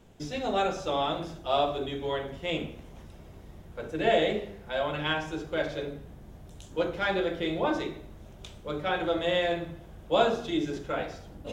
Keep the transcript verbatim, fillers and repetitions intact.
We sing a lot of songs of the newborn king. But today, I want to ask this question, what kind of a king was he? What kind of a man was Jesus Christ?